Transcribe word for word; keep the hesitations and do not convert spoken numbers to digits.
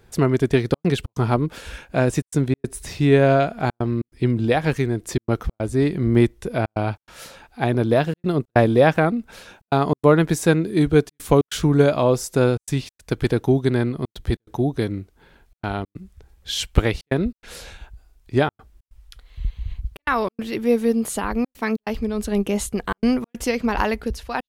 mal mit der Direktorin gesprochen haben, äh, sitzen wir jetzt hier ähm, im Lehrerinnenzimmer quasi mit äh, einer Lehrerin und drei Lehrern äh, und wollen ein bisschen über die Volksschule aus der Sicht der Pädagoginnen und Pädagogen ähm, sprechen. Ja. Genau, wir würden sagen, wir fangen gleich mit unseren Gästen an. Wollt ihr euch mal alle kurz vorstellen?